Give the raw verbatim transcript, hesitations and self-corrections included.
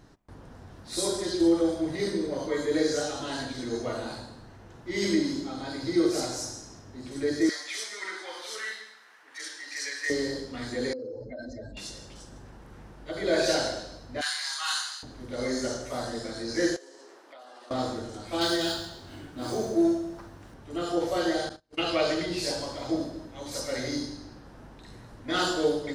sote tuone umuhimu wa kuendeleza amani tuliyokuwa nayo, ili amani hiyo sasa ituletee uchumi uliokuwa mzuri, ituletee maendeleo katika nchi. Na bila shaka ndani ya amani tutaweza kufanya ibada zetu kama ambavyo tunafanya, na huku tunapofanya tunapoadhimisha mwaka huu au safari hii nako